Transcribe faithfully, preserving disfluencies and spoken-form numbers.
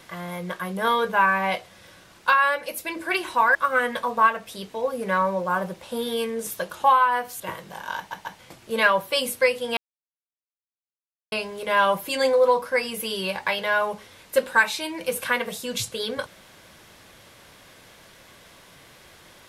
And I know that um, it's been pretty hard on a lot of people, you know, a lot of the pains, the coughs, and the, you know, face breaking, you know, feeling a little crazy. I know depression is kind of a huge theme.